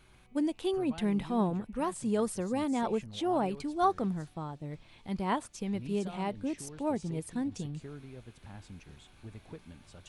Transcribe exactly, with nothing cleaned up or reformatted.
When the king returned home, Graciosa ran out with joy to welcome her father and asked him if he had had good sport in his hunting.